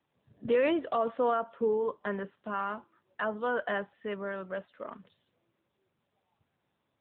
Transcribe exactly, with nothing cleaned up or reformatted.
There is also a pool and a spa, as well as several restaurants.